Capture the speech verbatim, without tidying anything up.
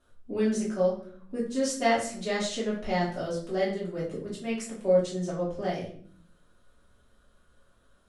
whimsical, with just that suggestion of pathos blended with it which makes the fortunes of a play.